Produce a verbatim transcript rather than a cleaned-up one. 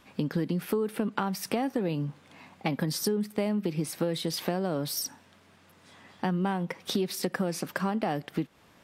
including food from almsgathering, and consumes them with his virtuous fellows. A monk keeps the codes of conduct with